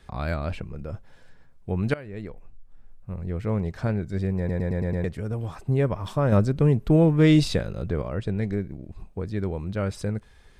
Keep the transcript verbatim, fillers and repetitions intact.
啊呀什么的，我们这儿也有。嗯，有时候你看着这些年年年年年年，也觉得哇，捏把汗呀，这东西多危险啊，对吧？而且那个，我记得我们这儿 Santa